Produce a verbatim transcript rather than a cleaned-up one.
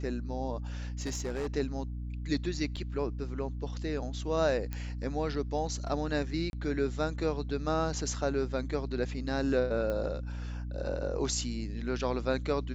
tellement c'est serré, tellement les deux équipes l'en- peuvent l'emporter en soi. Et, et moi, je pense, à mon avis, que le vainqueur demain, ce sera le vainqueur de la finale euh, euh, aussi. Le genre le vainqueur du